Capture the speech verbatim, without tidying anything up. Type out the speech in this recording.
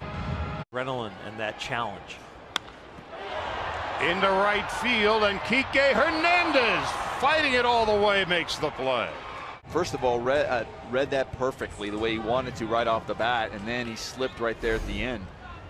Adrenaline and that challenge. Into right field, and Kike Hernandez fighting it all the way makes the play. First of all, read, uh, read that perfectly the way he wanted to right off the bat, and then he slipped right there at the end.